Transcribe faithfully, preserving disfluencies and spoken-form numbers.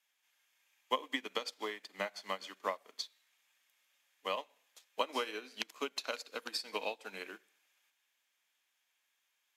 What would be the best way to maximize your profits? Well, one way is you could test every single alternator